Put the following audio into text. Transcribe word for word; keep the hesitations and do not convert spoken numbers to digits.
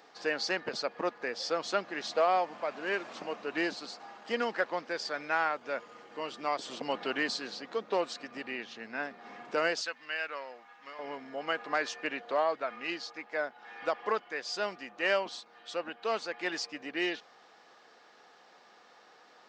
Tenham sempre essa proteção. São Cristóvão, padroeiro dos motoristas, que nunca aconteça nada com os nossos motoristas e com todos que dirigem, né? Então esse é o primeiro o momento mais espiritual, da mística, da proteção de Deus sobre todos aqueles que dirigem.